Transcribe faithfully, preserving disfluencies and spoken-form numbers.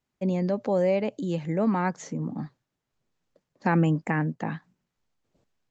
teniendo poder y es lo máximo. O sea, me encanta.